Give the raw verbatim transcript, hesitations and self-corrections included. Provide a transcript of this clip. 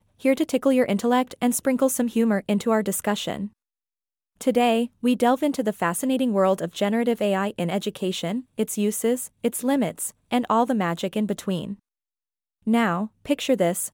here to tickle your intellect and sprinkle some humor into our discussion. Today, we delve into the fascinating world of generative A I in education, its uses, its limits, and all the magic in between. Now, picture this: